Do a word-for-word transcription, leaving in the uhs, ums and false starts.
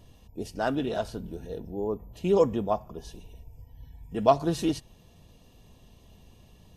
इस्लामी रियासत जो है वो थी और डेमोक्रेसी है। डेमोक्रेसी